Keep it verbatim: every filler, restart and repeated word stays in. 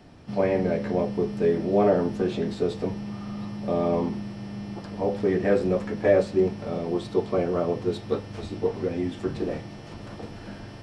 plan that I come up with a one-arm fishing system. Um, hopefully it has enough capacity. Uh, we're still playing around with this, but this is what we're going to use for today.